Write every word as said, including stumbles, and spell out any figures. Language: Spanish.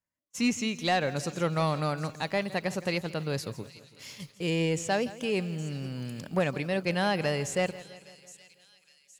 Sí, sí, claro, nosotros no, no, no, acá en esta casa estaría faltando eso, justo. Eh, ¿sabes qué? Mm, Bueno, primero que nada agradecer